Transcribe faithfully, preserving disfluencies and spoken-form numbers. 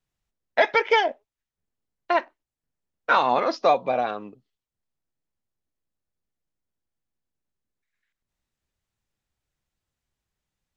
E perché? Eh, no, non sto barando.